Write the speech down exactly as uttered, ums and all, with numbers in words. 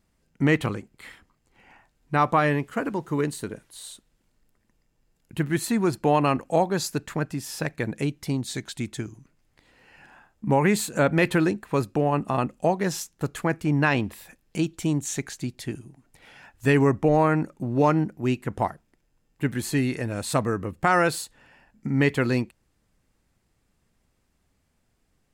Maeterlinck. Now, by an incredible coincidence, Debussy was born on August the twenty-second, eighteen sixty-two. Maurice uh, Maeterlinck was born on August the twenty-ninth, eighteen sixty-two. They were born one week apart. Debussy in a suburb of Paris, Maeterlinck